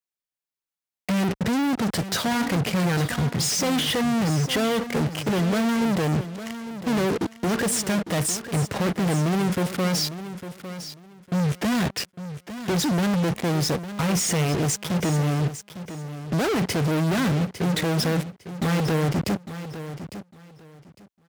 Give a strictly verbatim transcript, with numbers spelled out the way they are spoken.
And being able to talk and carry on a conversation and joke and kid around and, you know, look at stuff that's important and meaningful for us. And that is one of the things that I say is keeping me relatively young in terms of my ability to